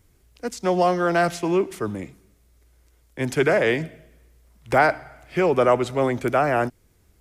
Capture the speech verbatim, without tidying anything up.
That's no longer an absolute for me. And today, that hill that I was willing to die on,